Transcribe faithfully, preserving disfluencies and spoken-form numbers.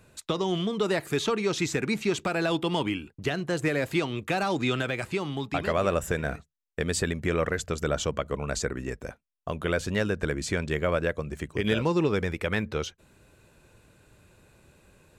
Todo un mundo de accesorios y servicios para el automóvil. Llantas de aleación, car audio, navegación, multimedia... Acabada la cena, M se limpió los restos de la sopa con una servilleta, aunque la señal de televisión llegaba ya con dificultad. En el módulo de medicamentos,